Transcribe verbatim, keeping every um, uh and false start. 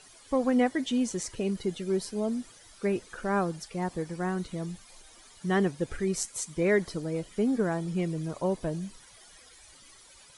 For whenever Jesus came to Jerusalem, great crowds gathered around him. None of the priests dared to lay a finger on him in the open.